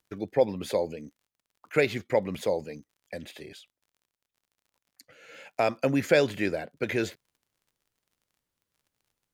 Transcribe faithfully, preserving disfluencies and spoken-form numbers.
problem solving, creative problem solving entities. Um, and we failed to do that because